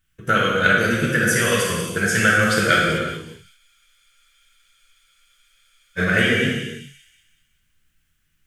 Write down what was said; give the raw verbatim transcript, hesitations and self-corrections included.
كنت انا دي كنت ناسيها اصلا، كنت ناسي انها في نفس الالبوم. ما هي دي.